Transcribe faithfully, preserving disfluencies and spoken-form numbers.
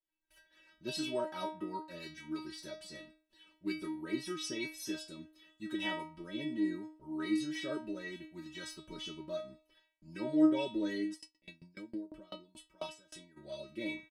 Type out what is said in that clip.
This is where Outdoor Edge really steps in. With the razor safe system, you can have a brand new razor sharp blade with just the push of a button. No more dull blades and no more problems processing your wild game.